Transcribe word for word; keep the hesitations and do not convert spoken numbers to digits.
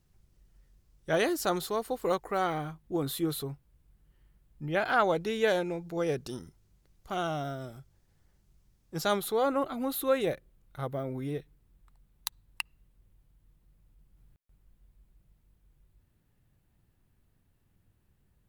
Yɛayɛ nsamsoɔ foforɔ koraa wɔ nsuo so. Nnua a wɔde yɛɛ no boɔ yɛ den paa. Nsamsoɔ no ahosuo yɛ ahabawuiɛ.